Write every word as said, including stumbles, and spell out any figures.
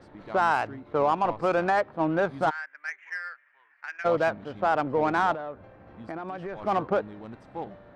side. So I'm going to put an X on this side to make sure I know that's the side I'm going out of. And I'm just going to put